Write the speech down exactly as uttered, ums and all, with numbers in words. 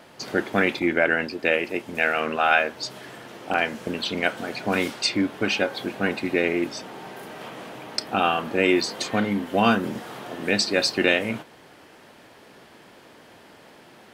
for twenty-two veterans a day taking their own lives. I'm finishing up my twenty-two push-ups for twenty-two days. Um, today is twenty-one. I missed yesterday.